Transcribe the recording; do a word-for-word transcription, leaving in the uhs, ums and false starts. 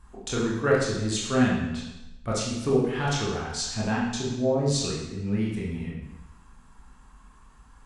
to regretted his friend, but he thought Hatteras had acted wisely in leaving him.